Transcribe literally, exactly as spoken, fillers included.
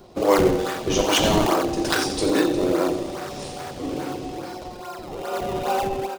Les gens en général étaient très étonnés.